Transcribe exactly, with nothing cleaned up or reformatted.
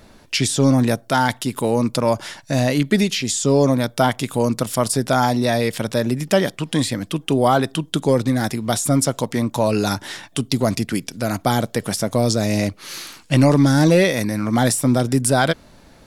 Ci sono gli attacchi contro eh, il P D, ci sono gli attacchi contro Forza Italia e Fratelli d'Italia, tutto insieme, tutto uguale, tutto coordinati, abbastanza copia e incolla tutti quanti i tweet. Da una parte questa cosa è, è normale, è normale standardizzare.